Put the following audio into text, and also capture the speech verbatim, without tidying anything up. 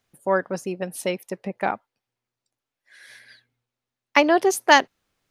before it was even safe to pick up. I noticed that